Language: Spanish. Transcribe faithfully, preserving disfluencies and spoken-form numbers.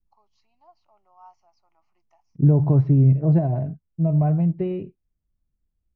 cocinas o lo asas o lo fritas? Lo cocino, o sea, normalmente